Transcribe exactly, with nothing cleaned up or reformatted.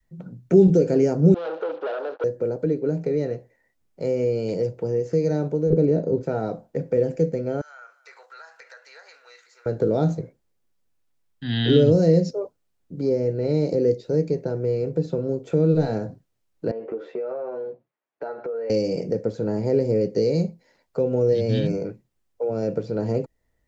punto de calidad muy alto, claramente. Después las películas que vienen, eh, después de ese gran punto de calidad, o sea, esperas que tenga, que cumpla las expectativas y muy difícilmente lo hacen. Mm, Luego de eso viene el hecho de que también empezó mucho la, la inclusión tanto de, de personajes L G B T como ujú. de, como de personajes